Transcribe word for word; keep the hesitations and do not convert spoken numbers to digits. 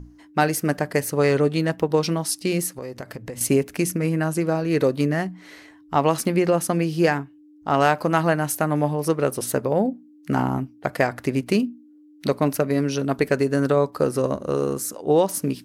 Mali sme také svoje rodinné pobožnosti, svoje také besiedky sme ich nazývali, rodinné. A vlastne viedla som ich ja. Ale ako náhle nás Stano mohol zobrať so sebou na také aktivity. Dokonca viem, že napríklad jeden rok zo, z osem